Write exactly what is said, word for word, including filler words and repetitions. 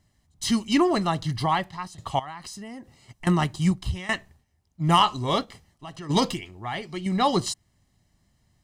to, you know, when like you drive past a car accident and like you can't not look, like you're looking, right? But you know it's